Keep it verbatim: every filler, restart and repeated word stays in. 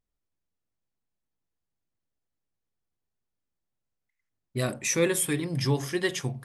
Ya şöyle söyleyeyim, Joffrey de çok